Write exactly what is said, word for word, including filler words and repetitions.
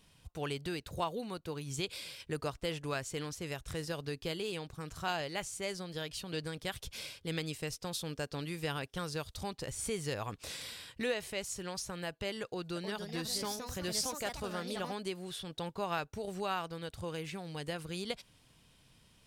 Pour les deux et trois roues motorisées, le cortège doit s'élancer vers treize heures de Calais et empruntera l'A seize en direction de Dunkerque. Les manifestants sont attendus vers quinze heures trente, seize heures. Le F S lance un appel aux donneurs, aux donneurs de sang. De Près de cent quatre-vingt mille rendez-vous sont encore à pourvoir dans notre région au mois d'avril.